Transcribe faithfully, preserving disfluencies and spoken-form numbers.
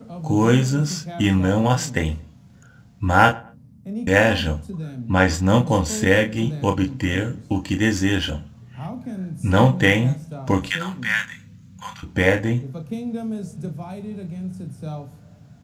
coisas e não as têm. Desejam, mas não conseguem obter o que desejam. Não têm porque não pedem. Quando pedem,